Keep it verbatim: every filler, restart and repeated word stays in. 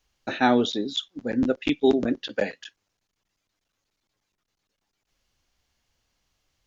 the houses when the people went to bed.